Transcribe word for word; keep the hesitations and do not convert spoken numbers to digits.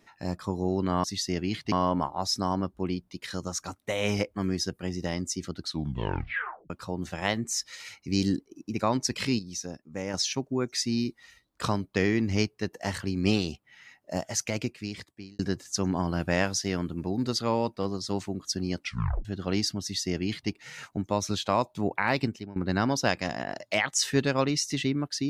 Äh, Corona, es ist sehr wichtig. Massnahmenpolitiker, dass gerade der hätte man müssen Präsident sein von der Gesundheitskonferenz, weil in der ganzen Krise wäre es schon gut gewesen, die Kantone hätten ein bisschen mehr äh, ein Gegengewicht bildet zum Alain Berset und dem Bundesrat, oder so funktioniert schon. Föderalismus ist sehr wichtig. Und Basel-Stadt, wo eigentlich, muss man dann auch mal sagen, äh, erzföderalistisch immer war,